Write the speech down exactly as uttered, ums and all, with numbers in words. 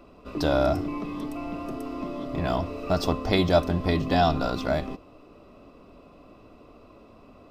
uh, you know, that's what page up and page down does, right?